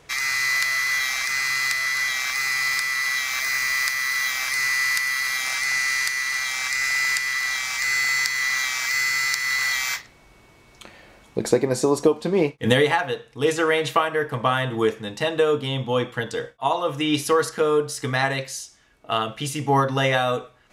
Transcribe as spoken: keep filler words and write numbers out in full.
Looks like an oscilloscope to me. And there you have it, laser rangefinder combined with Nintendo Game Boy printer. All of the source code, schematics, um, P C board layout,